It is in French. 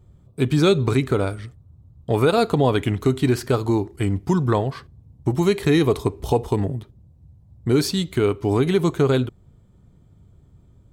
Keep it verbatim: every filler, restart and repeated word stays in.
Épisode bricolage. On verra comment avec une coquille d'escargot et une poule blanche, vous pouvez créer votre propre monde. Mais aussi que pour régler vos querelles de